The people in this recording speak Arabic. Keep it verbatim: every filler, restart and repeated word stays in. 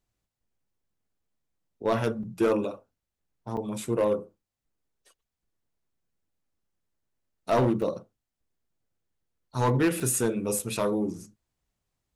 واحد يلا. هو مشهور أوي. أوي بقى. هو كبير في السن بس مش عجوز.